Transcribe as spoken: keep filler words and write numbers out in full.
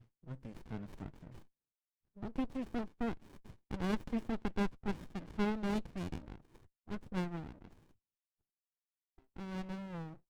with these kind of structures. Don't get yourself sick, and ask yourself if that's how nice you are. What's my role? And